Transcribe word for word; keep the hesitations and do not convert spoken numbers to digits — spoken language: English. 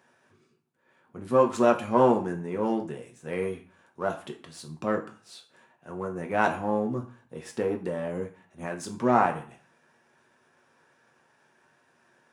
When folks left home in the old days, they left it to some purpose. And when they got home, they stayed there and had some pride in it.